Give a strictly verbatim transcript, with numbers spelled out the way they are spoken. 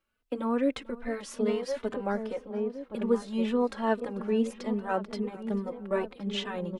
In order to prepare slaves for the market, it was usual to have them greased and rubbed to make them look bright and shining.